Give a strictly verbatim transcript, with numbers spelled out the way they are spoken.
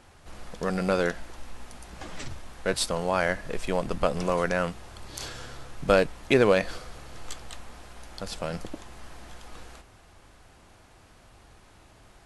run another redstone wire if you want the button lower down. But either way, that's fine.